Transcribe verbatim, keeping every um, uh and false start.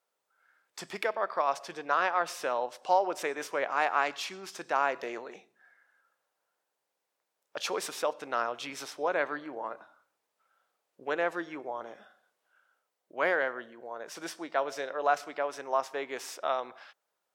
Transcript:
To pick up our cross, to deny ourselves. Paul would say this way, I, I choose to die daily. A choice of self-denial. Jesus, whatever you want, whenever you want it, wherever you want it. So this week I was in, or last week I was in Las Vegas um,